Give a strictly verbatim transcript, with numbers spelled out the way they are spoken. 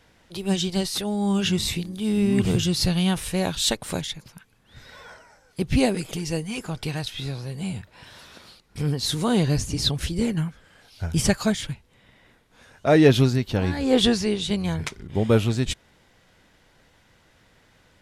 d'imagination, je suis nulle, je sais rien faire, chaque fois, chaque fois. Et puis avec les années, quand il reste plusieurs années, souvent ils restent, ils sont fidèles, hein. Ah. Ils s'accrochent, ouais. Ah, il y a José qui arrive. Ah, il y a José, génial. Bon bah José, tu